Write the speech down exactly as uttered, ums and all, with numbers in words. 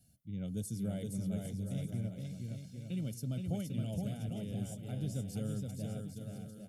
You know, this is right. This is right. Anyway, so my point in all that is I've just observed that